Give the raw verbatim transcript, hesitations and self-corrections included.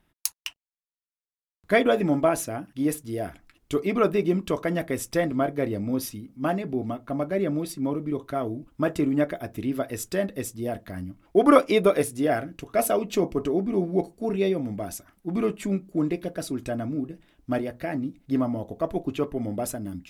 Ka idwa dhi Mombasa gi S G R, to ibiro dhi gi mtoka nyaka e stand mar gari ya mosi, mane boma kama gari ya mosi moro biro kawu materu nyaka Athi River e stand S G R kanyo. Ubiro idho S G R to kasa uchopo to ubiro wuok kurieyo Mombasa. Ubiro chung kuonde kaka Sultan Hamud, Mariakani gi mamoko kapok uchopo Mombasa nam chumbi.